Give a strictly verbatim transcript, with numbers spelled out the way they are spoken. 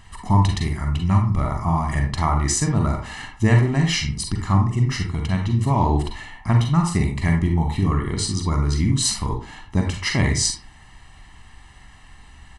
If quantity and number are entirely similar, their relations become intricate and involved, and nothing can be more curious as well as useful than to trace